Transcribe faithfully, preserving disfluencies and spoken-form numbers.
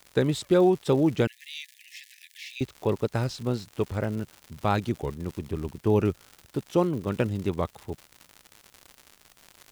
تٔمِس پیٛوٚو ژٔوۄہُ جنوری کنۄہ شیتھ تہٕ اکشیٖتھ کولکتہَس منٛز دپہرن باگہِ گۄڈٕنیُک دِلُک دورٕ تہٕ ژۄن گٲنٛٹن ہِنٛدِ وقفہٕ۔